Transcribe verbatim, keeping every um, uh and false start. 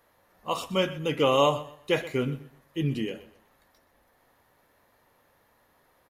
Ahmednagar, Deccan, India.